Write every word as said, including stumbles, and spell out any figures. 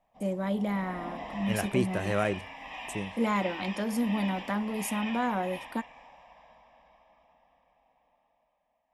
se baila como En las así pistas de como, baile. Sí. claro, entonces bueno, tango y samba descansan.